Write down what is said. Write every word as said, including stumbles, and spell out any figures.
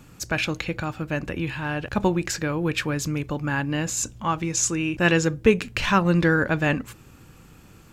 special kickoff event that you had a couple weeks ago, which was Maple Madness. Obviously, that is a big calendar event.